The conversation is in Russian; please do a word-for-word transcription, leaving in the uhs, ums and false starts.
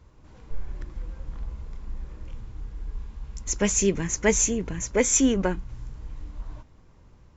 спасибо спасибо спасибо